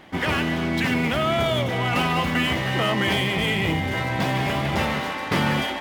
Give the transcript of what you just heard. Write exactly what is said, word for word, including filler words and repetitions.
Got to know when I'll be coming.